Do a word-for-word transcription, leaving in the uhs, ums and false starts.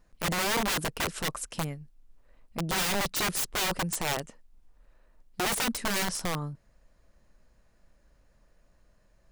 and I was the Kit Fox King. Again the chief spoke and said, "Listen to our song."